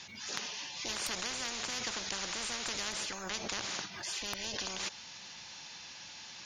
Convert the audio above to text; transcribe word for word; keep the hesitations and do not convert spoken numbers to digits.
Il se désintègre par désintégration β suivie d'une